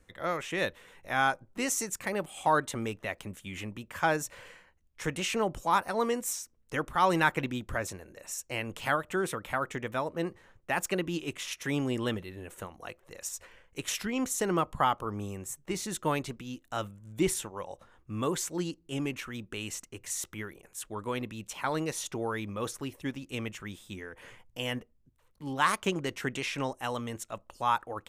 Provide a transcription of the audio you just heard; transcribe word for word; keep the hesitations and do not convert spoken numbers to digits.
Like, oh, shit. Uh, this, it's kind of hard to make that confusion because traditional plot elements, they're probably not going to be present in this. And characters or character development, that's going to be extremely limited in a film like this. Extreme cinema proper means this is going to be a visceral, mostly imagery-based experience. We're going to be telling a story mostly through the imagery here, and lacking the traditional elements of plot or